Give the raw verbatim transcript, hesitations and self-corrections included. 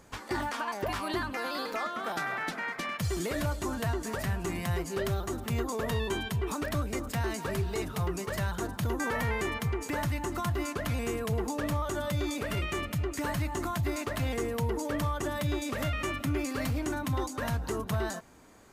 तारा बाप के गुलाम हई ले लो गुलाब जाने आई लव यू हम तो ही चाहिए हमें चाहतो प्यार करे के ओ मरई है प्यार करे के ओ मरई है मिली ना मौका दोबारा।